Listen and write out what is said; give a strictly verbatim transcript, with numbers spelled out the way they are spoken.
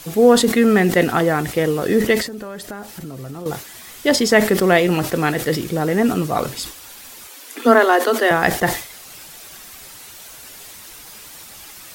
vuosikymmenten ajan kello yhdeksäntoista nolla nolla ja sisäkkö tulee ilmoittamaan, että illallinen on valmis. Lorelai toteaa, että